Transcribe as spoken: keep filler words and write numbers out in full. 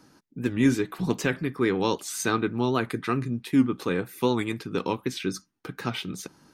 The music, while technically a waltz, sounded more like a drunken tuba player falling into the orchestra's percussion sound.